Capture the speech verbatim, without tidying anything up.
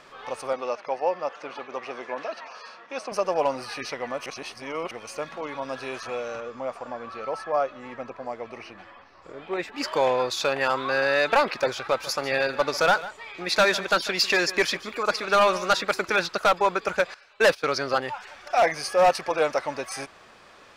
Pracowałem dodatkowo nad tym, żeby dobrze wyglądać. Jestem zadowolony z dzisiejszego meczu, już występu i mam nadzieję, że moja forma będzie rosła i będę pomagał drużynie. Byłeś blisko strzelenia bramki, także chyba przestanie dwa do zera. Myślałeś, żeby tańczyliście z pierwszej piłki, bo tak się wydawało z naszej perspektywy, że to chyba byłoby trochę lepsze rozwiązanie. Tak, gdzieś to raczej podjąłem taką decyzję.